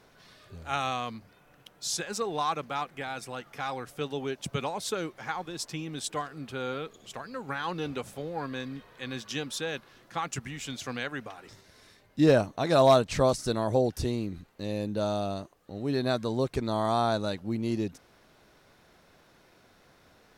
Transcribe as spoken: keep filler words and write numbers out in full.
Yeah. Um, says a lot about guys like Kyler Filowich, but also how this team is starting to starting to round into form, and, and as Jim said, contributions from everybody. Yeah, I got a lot of trust in our whole team, and uh, when we didn't have the look in our eye like we needed